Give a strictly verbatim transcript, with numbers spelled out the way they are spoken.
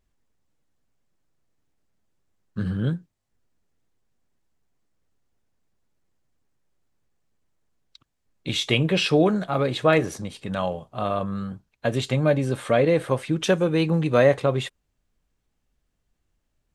Mhm. Ich denke schon, aber ich weiß es nicht genau. Ähm, also ich denke mal, diese Friday for Future Bewegung, die war ja, glaube ich,